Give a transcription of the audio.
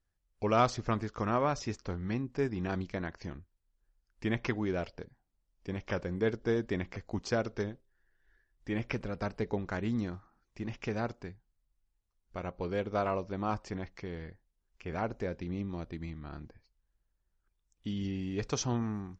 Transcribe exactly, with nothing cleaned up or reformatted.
Hola, soy Francisco Navas y esto es Mente Dinámica en Acción. Tienes que cuidarte, tienes que atenderte, tienes que escucharte, tienes que tratarte con cariño, tienes que darte. Para poder dar a los demás tienes que, que darte a ti mismo, a ti misma antes. Y estos son